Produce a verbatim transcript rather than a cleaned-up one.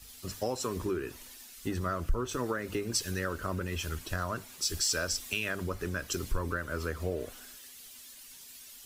was also included. These are my own personal rankings, and they are a combination of talent, success, and what they meant to the program as a whole.